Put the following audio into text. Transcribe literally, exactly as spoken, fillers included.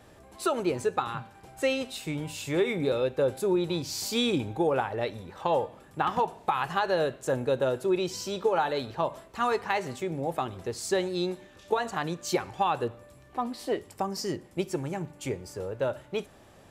重点是把这一群学语儿的注意力吸引过来了以后，然后把他的整个的注意力吸过来了以后，他会开始去模仿你的声音，观察你讲话的方式方式，你怎么样卷舌的，你